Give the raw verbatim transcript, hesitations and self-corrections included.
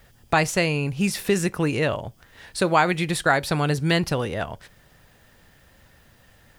by saying he's physically ill. So why would you describe someone as mentally ill?